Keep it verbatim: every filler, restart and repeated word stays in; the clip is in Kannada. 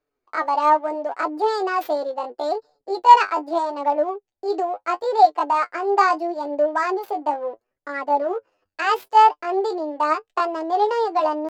ಅವರ ಒಂದು ಅಧ್ಯಯನ ಸೇರಿದಂತೆ ಇತರ ಅಧ್ಯಯನಗಳು ಇದು ಅತಿರೇಕದ ಅಂದಾಜು ಎಂದು ವಾದಿಸಿದ್ದವು. ಆದರೂ ಆಸ್ಟರ್ ಅಂದಿನಿಂದ ತನ್ನ ನಿರ್ಣಯಗಳನ್ನು